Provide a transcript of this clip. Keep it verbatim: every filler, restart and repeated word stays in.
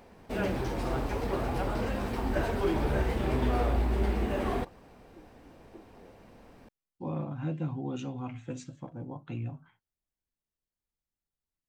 وهذا هو جوهر الفلسفة الرواقية.